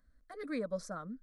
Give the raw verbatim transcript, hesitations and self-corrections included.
An agreeable sum.